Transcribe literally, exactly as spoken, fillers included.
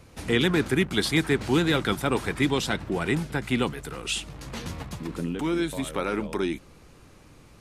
El eme siete siete siete puede alcanzar objetivos a cuarenta kilómetros. Puedes disparar un proyectil